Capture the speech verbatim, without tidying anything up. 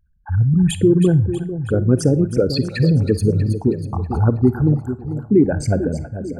हाम्रो स्टोरमा कर्मचारी प्रशिक्षण गजहरूको अभाव देख्नु निराशा जनक छ।